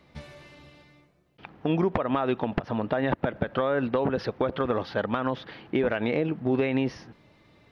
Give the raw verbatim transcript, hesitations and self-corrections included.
Un grupo armado y con pasamontañas perpetró el doble secuestro de los hermanos Ibraniel Budenis.